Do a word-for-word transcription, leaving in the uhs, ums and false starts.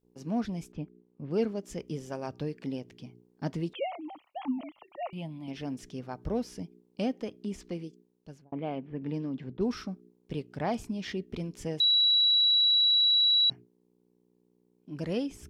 возможности вырваться из золотой клетки. Отвечать на военные женские вопросы – эта исповедь позволяет заглянуть в душу прекраснейшей принцессы. Грейс